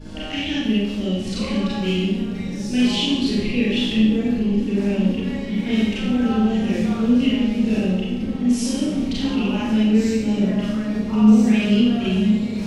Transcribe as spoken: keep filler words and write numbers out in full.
I have no clothes to come to thee. My shoes are pierced and broken with the road. I am torn in leather, wounded with the goad, and so tugging at my weary load. The more I need thee,